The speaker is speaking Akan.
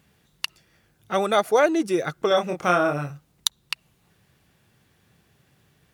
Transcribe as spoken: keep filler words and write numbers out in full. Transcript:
Ahunafo ani gye akplɔ ho paa.